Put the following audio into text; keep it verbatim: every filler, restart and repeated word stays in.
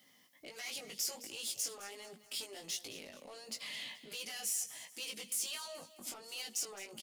in welchem Bezug ich zu meinen Kindern stehe und wie das wie die Beziehung von mir zu meinen